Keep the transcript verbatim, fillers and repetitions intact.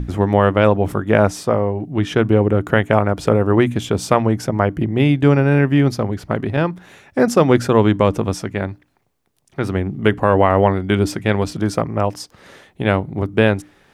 We're more available for guests, so we should be able to crank out an episode every week. It's just some weeks it might be me doing an interview, and some weeks it might be him, and some weeks it'll be both of us again. Because, I mean, a big part of why I wanted to do this again was to do something else, you know, with Ben.